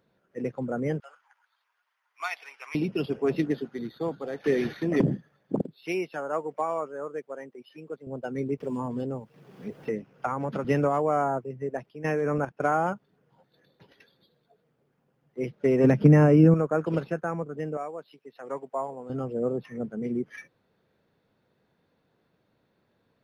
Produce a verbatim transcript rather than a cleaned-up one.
el descombramiento. Más de treinta mil litros se puede decir que se utilizó para este incendio. Sí, se habrá ocupado alrededor de cuarenta y cinco, cincuenta mil litros más o menos. Este, estábamos trayendo agua desde la esquina de Verón La Estrada. Este, de la esquina de ahí de un local comercial estábamos trayendo agua, así que se habrá ocupado más o menos alrededor de cincuenta mil litros.